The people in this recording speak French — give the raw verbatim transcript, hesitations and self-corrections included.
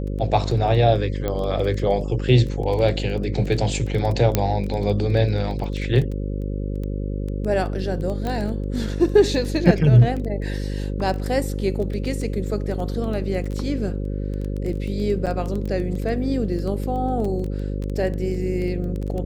en partenariat avec leur, avec leur entreprise pour euh, ouais, acquérir des compétences supplémentaires dans, dans un domaine euh, en particulier. Voilà, j'adorerais, hein. Je sais, j'adorerais, mais... mais après, ce qui est compliqué, c'est qu'une fois que tu es rentré dans la vie active, et puis, bah, par exemple, tu as eu une famille ou des enfants, ou tu as des